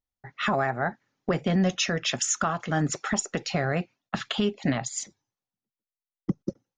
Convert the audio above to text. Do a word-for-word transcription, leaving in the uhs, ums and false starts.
however, within the Church of Scotland's Presbytery of Caithness.